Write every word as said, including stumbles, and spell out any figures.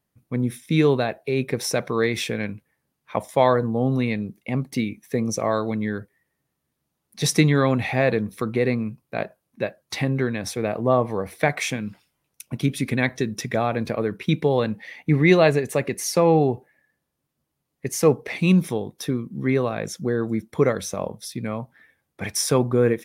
when you feel that ache of separation and how far and lonely and empty things are when you're just in your own head and forgetting that that tenderness or that love or affection that keeps you connected to God and to other people. And you realize that it's like, it's so, it's so painful to realize where we've put ourselves, you know, but it's so good if